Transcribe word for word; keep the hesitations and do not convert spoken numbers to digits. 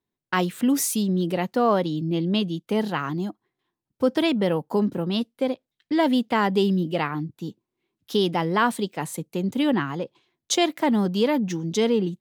ai flussi migratori nel Mediterraneo potrebbero compromettere la vita dei migranti che dall'Africa settentrionale cercano di raggiungere l'Italia.